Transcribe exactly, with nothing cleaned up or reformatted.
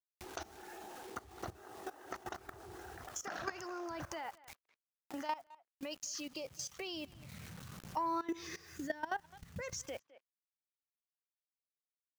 Stop wiggling like that. And that makes you get speed on the ripstick.